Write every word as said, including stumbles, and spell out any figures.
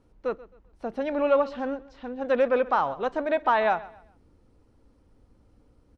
แต่แต่ฉันยังไม่รู้เลยว่าฉันฉันฉันจะได้ไปหรือเปล่าแล้วฉันไม่ได้ไปอ่ะ